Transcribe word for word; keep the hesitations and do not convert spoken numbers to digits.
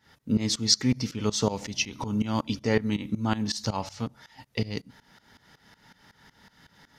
Nei suoi scritti filosofici coniò i termini "mind stuff" e